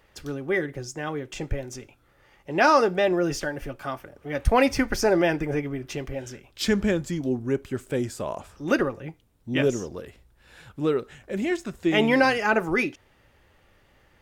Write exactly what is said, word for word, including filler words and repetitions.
It's really weird because now we have chimpanzee. And now the men really starting to feel confident. We got twenty-two percent of men think they can beat a chimpanzee. Chimpanzee will rip your face off. Literally. Literally. Yes. Literally. And here's the thing. And you're not out of reach.